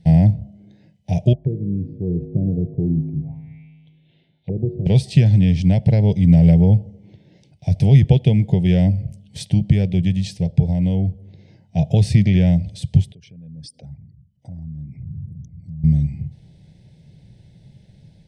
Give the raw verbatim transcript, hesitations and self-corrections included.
a, a opevní svoje stanové kolíky. Lebo sa roztiahneš napravo i naľavo a tvoji potomkovia vstúpia do dedičstva pohanov a osídlia spustošené mestá. Amen. Amen.